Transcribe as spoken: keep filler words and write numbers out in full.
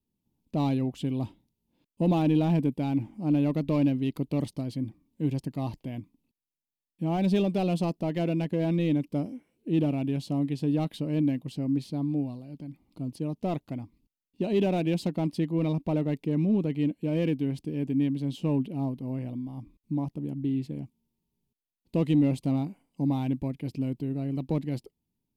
taajuuksilla. Oma ääni lähetetään aina joka toinen viikko torstaisin yhdestä kahteen. Ja aina silloin tällöin saattaa käydä näköjään niin, että Ida-radiossa onkin se jakso ennen kuin se on missään muualla, joten kannattaa olla tarkkana. Ja Ida-radiossa kannattaa kuunnella paljon kaikkea muutakin ja erityisesti Eetin Niemisen Sold Out-ohjelmaa. Mahtavia biisejä. Toki myös tämä Oma ääni podcast löytyy kaikilta podcast